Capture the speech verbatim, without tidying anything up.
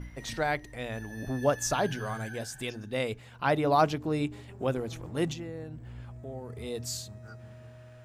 extract and what side you're on, I guess, at the end of the day. Ideologically, whether it's religion or it's